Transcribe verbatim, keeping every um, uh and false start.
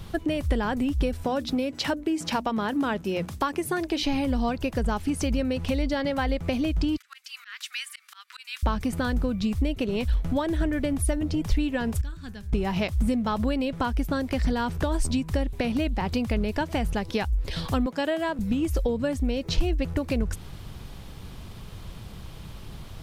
ने इत्तला दी कि फौज ने छब्बीस छापामार मार दिए। पाकिस्तान के शहर लाहौर के कजाफी स्टेडियम में खेले जाने वाले पहले टी ट्वेंटी मैच में जिम्बाब्वे ने पाकिस्तान को जीतने के लिए एक सौ तिहत्तर रन का हदफ दिया है। जिम्बाब्वे ने पाकिस्तान के खिलाफ टॉस जीतकर पहले बैटिंग करने का फैसला किया और मुकर्ररा बीस ओवर्स में छह विकेटों के नुकसान